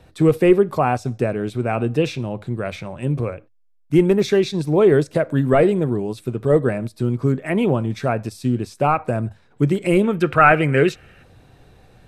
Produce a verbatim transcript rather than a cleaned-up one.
to a favored class of debtors without additional congressional input. The administration's lawyers kept rewriting the rules for the programs to include anyone who tried to sue to stop them, with the aim of depriving those